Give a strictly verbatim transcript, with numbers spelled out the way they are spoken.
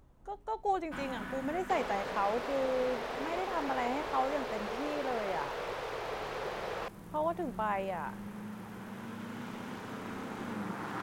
ก็ก็กูจริงๆอ่ะกูไม่ได้ใส่ใจเขากูไม่ได้ทำอะไรให้เขาอย่างเต็มที่เลยอ่ะเขาก็ถึงไปอ่ะ